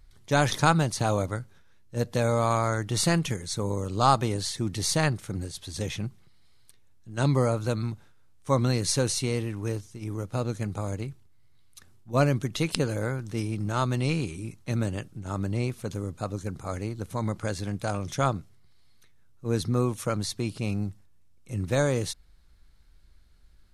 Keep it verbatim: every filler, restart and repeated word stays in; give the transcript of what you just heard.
Josh comments, however, that there are dissenters or lobbyists who dissent from this position, a number of them formerly associated with the Republican Party. One in particular, the nominee, imminent nominee for the Republican Party, the former President Donald Trump, who has moved from speaking in various